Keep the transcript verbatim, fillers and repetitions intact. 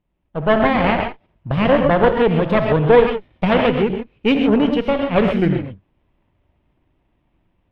ᱚᱵᱟᱢᱟ ᱵᱷᱟᱨᱚᱛ ᱵᱟᱵᱚᱫ ᱛᱮ ᱢᱚᱪᱟ ᱵᱚᱱᱫᱚᱭ ᱛᱟᱦᱮᱸ ᱞᱟᱹᱜᱤᱫ ᱤᱧ ᱩᱱᱤ ᱪᱮᱛᱟᱱ ᱟᱹᱲᱤᱥ ᱞᱤᱱᱟᱹᱧ।